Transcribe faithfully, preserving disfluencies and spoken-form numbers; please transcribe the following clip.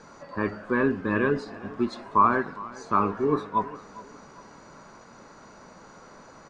had twelve barrels which fired salvos of